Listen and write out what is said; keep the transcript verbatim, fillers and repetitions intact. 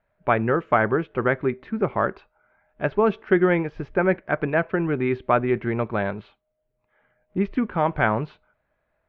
by nerve fibers directly to the heart, as well as triggering systemic epinephrine release by the adrenal glands. These two compounds